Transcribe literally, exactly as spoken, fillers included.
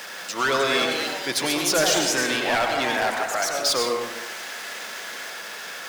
really between sessions and even after practice. So